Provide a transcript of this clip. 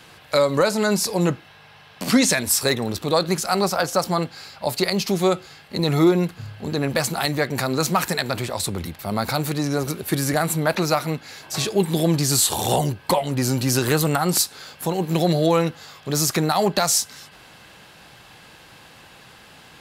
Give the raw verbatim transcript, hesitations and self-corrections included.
ähm, Resonance und eine Presence-Regelung. Das bedeutet nichts anderes, als dass man auf die Endstufe in den Höhen und in den Bässen einwirken kann. Das macht den Amp natürlich auch so beliebt, weil man kann für diese, für diese ganzen Metal-Sachen sich untenrum dieses Rong-Gong, diese, diese Resonanz von untenrum holen. Und das ist genau das,